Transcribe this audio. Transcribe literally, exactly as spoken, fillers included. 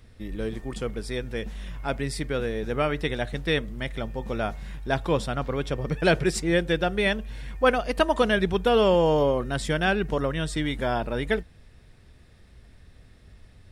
Lo del discurso del presidente al principio de, de viste que la gente mezcla un poco la, las cosas, ¿no? Aprovecha para pegar al presidente también. Bueno, estamos con el diputado nacional por la Unión Cívica Radical.